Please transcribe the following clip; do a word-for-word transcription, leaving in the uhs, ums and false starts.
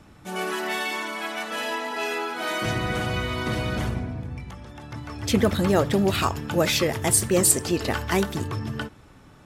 听众朋友，中午好，我是 S B S 记者艾迪。